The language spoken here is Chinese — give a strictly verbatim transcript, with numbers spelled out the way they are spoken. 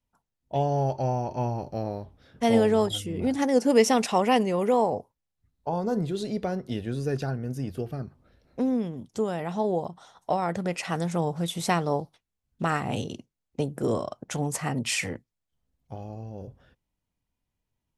哦哦哦哦带那个哦，明肉去，因为白明白。它那个特别像潮汕牛肉。哦，那你就是一般也就是在家里面自己做饭嘛？嗯，对。然后我偶尔特别馋的时候，我会去下楼买那个中餐吃。哦，